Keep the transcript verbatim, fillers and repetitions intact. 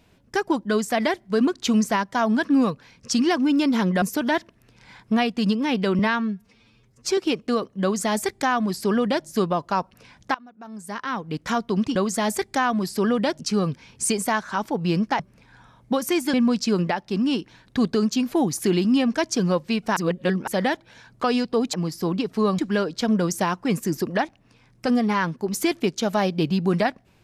Các cuộc đấu giá đất với mức trúng giá cao ngất ngưởng chính là nguyên nhân hàng đầu sốt đất. Ngay từ những ngày đầu năm, trước hiện tượng đấu giá rất cao một số lô đất rồi bỏ cọc, tạo mặt bằng giá ảo để thao túng thì đấu giá rất cao một số lô đất thị trường diễn ra khá phổ biến tại Bộ Xây dựng Môi trường đã kiến nghị Thủ tướng Chính phủ xử lý nghiêm các trường hợp vi phạm đấu giá đất có yếu tố trong một số địa phương trục lợi trong đấu giá quyền sử dụng đất. Các ngân hàng cũng siết việc cho vay để đi buôn đất.